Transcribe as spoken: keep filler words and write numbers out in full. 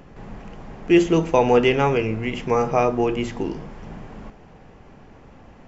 Please Look For Modena when YOU REACH Maha Bodhi School